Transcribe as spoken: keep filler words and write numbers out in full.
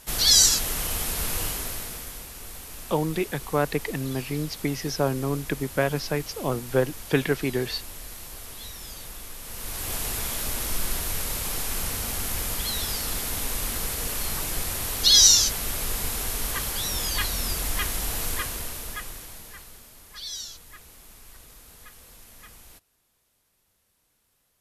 Only aquatic and marine species are known to be parasites or filter feeders.